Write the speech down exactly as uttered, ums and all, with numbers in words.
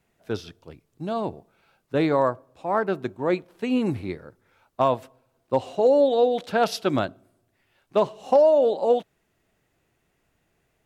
physically. No, they are part of the great theme here of the whole Old Testament. The whole Old